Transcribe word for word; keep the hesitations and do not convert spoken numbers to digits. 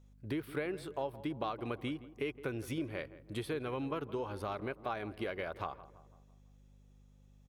The friends of the Bagmati ایک تنظیم ہے جسے نومبر دو ہزار میں قائم کیا گیا تھا۔